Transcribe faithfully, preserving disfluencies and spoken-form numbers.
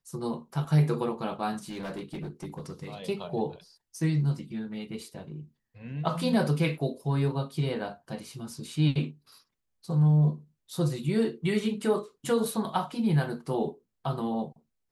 その高いところからバンジーができるっていうことで、はい結構はいはい。そういうので有名でしたり、うー秋だとん。結構紅葉が綺麗だったりしますし、その、そうです。竜、竜神峡、ちょうどその秋になると、あの、